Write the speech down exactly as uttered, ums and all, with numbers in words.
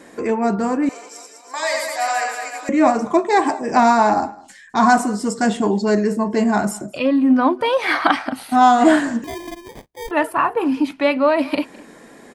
Eu adoro isso. Mas, ai, fiquei curiosa. Qual que é a, a, a raça dos seus cachorros? Ou eles não têm raça? Ele não tem raça. Ah, Você sabe? A gente pegou ele.